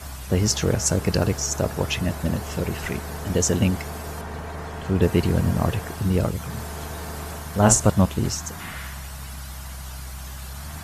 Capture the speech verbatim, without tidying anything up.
The History of Psychedelics, start watching at minute thirty-three, and there's a link to the video in, an article, in the article. Last but not least,